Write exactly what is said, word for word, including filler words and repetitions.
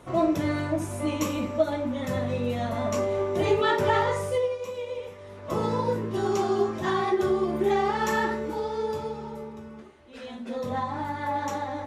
kau ngasih penyayang. Terima kasih untuk anugerah-Mu yang telah